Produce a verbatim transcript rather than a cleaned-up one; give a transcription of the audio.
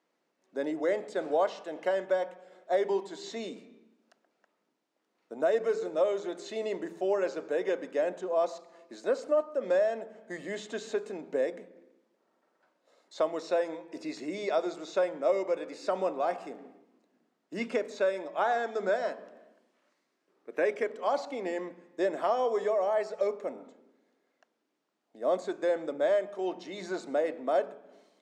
Then he went and washed and came back able to see. The neighbors and those who had seen him before as a beggar began to ask, "Is this not the man who used to sit and beg?" Some were saying, "It is he." Others were saying, "No, but it is someone like him." He kept saying, "I am the man." But they kept asking him, "Then how were your eyes opened?" He answered them, "The man called Jesus made mud